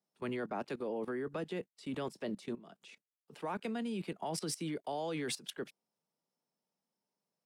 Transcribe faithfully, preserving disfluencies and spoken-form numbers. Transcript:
when you're about to go over your budget so you don't spend too much. With Rocket Money, you can also see all your subscriptions.